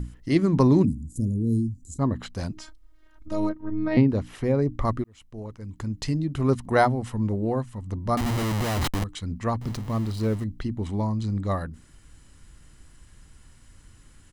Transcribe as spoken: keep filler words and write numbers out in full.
Even ballooning fell away to some extent, though it remained a fairly popular sport and continued to lift gravel from the wharf of the Bunbury Gasworks and drop it upon deserving people's lawns and gardens.